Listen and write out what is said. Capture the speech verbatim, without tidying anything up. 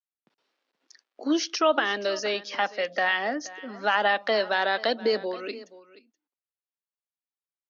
گوشت رو به اندازه کف دست ورقه ورقه ببرید.